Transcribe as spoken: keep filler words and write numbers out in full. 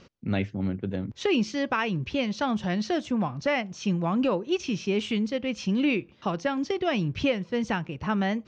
nice moment with them. 摄影师把影片上传社群网站，请网友一起协寻这对情侣，好将这段影片分享给他们。